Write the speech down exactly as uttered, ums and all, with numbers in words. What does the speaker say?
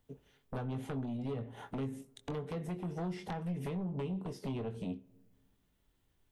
da minha família, mas não quer dizer que eu vou estar vivendo bem com esse dinheiro aqui.